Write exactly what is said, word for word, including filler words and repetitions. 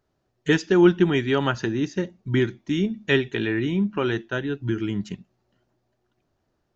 Este último idioma se dice "Wir sind el Gelehrten Proletariat Berlinchen".